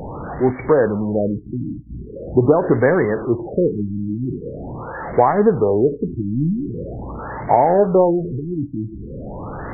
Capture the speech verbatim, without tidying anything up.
will spread in the United States. The Delta variant is currently in the U S. Why are the variants appearing? All variant viruses